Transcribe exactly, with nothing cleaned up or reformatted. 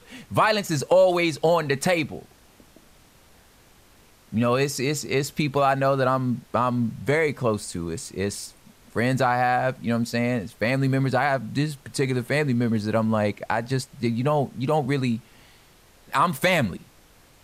Violence is always on the table. You know, it's it's it's people I know that I'm I'm very close to. It's it's friends I have, you know what I'm saying? It's family members. I have this particular family members that I'm like, I just you don't you don't really I'm family.